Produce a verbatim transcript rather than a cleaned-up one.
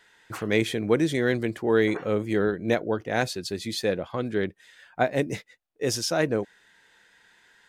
information. What is your inventory of your networked assets? As you said, one hundred. Uh, and as a side note,